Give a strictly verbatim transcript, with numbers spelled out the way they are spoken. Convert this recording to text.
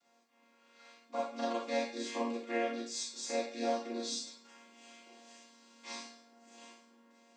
Mathematical factors from the pyramids, said the alchemist.